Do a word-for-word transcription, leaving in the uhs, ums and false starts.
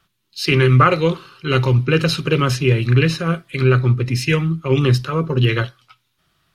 Sin embargo, la completa supremacía inglesa en la competición aún estaba por llegar.